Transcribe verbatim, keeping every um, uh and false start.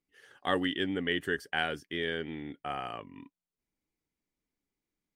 are we in the Matrix as in um